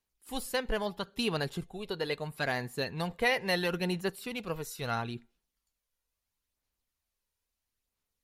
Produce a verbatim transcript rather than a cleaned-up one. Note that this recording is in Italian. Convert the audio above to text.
Fu sempre molto attivo nel circuito delle conferenze, nonché nelle organizzazioni professionali.